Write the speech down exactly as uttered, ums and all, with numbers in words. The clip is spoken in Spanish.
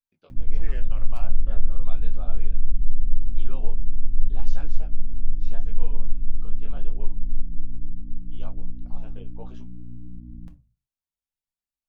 pequeños. Sí, el normal, claro. El normal de toda la vida. Y luego, la salsa se hace con, con yemas de huevo y agua. Ah. Se hace, coges un